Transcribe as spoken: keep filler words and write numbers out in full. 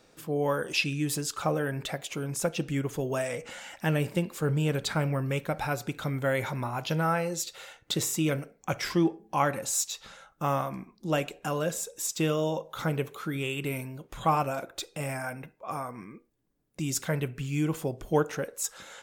For she uses color and texture in such a beautiful way. And I think for me, at a time where makeup has become very homogenized, to see an, a true artist um, like Ellis still kind of creating product and um, these kind of beautiful portraits